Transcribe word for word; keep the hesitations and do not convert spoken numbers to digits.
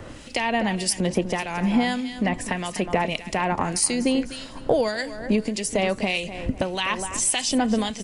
data and I'm just going to take data on him. Next time I'll take data, data on Susie. Or you can just say, okay, the last session of the month